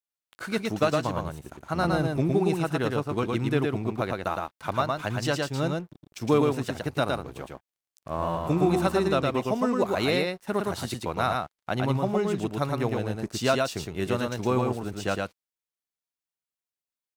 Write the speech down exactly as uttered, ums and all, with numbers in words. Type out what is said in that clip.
크게 두 가지 방안이 있습니다. 하나는 공공이 사들여서 그걸 임대로 공급하겠다. 다만 반지하층은 주거용으로 쓰지 않겠다는 거죠. 어, 공공이 사들인 다음에 이걸 허물고 아예 새로 다시 짓거나 아니면 허물지 못하는 경우에는 그 지하층, 예전에 주거용으로 쓴 지하